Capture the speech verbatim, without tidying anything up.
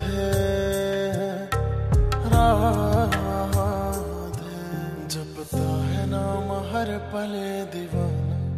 जपता है नाम हर पले दीवाना।